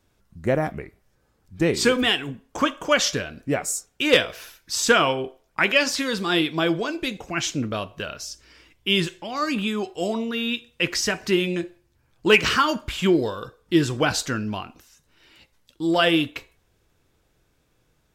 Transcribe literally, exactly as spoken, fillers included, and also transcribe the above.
Get at me. Dave. So, Matt, quick question. Yes. If, so, I guess here's my, my one big question about this, is are you only accepting, like, how pure is Western Month? Like,